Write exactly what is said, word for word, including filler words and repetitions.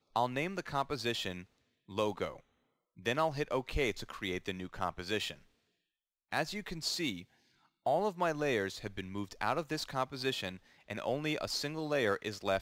I'll name the composition Logo. Then I'll hit OK to create the new composition. As you can see, all of my layers have been moved out of this composition and only a single layer is left